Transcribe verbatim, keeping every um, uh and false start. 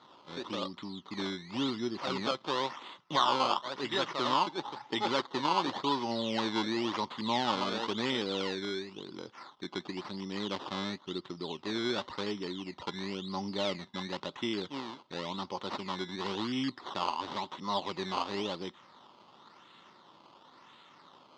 tous, tous, tous les vieux, vieux dessins animés. Voilà, exactement, exactement, les choses ont évolué gentiment, euh, on connaît euh, le, le, le côté dessin animé, la cinq, le Club Dorothée, après il y a eu les premiers mangas, donc mangas papier, mmh. euh, en importation dans les librairies, puis ça a gentiment redémarré avec